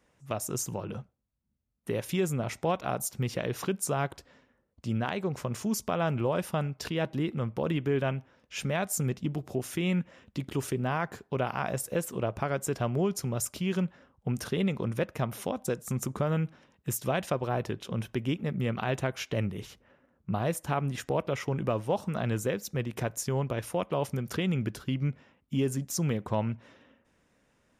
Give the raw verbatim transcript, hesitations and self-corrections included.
was es wolle. Der Viersener Sportarzt Michael Fritz sagt, die Neigung von Fußballern, Läufern, Triathleten und Bodybuildern, Schmerzen mit Ibuprofen, Diclofenac oder A S S oder Paracetamol zu maskieren, um Training und Wettkampf fortsetzen zu können, ist weit verbreitet und begegnet mir im Alltag ständig. Meist haben die Sportler schon über Wochen eine Selbstmedikation bei fortlaufendem Training betrieben, ehe sie zu mir kommen.